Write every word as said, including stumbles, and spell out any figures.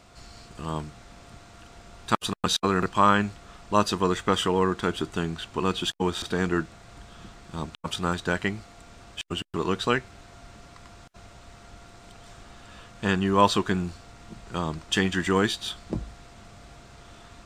um, Thompson Southern Pine, lots of other special order types of things, but let's just go with standard um, Thompsonized decking. Shows you what it looks like. And you also can um, change your joists.